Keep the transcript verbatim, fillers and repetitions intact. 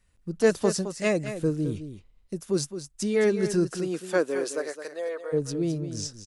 But that wasn't egg, Philly. It was dear little clean feathers like a canary bird's wings.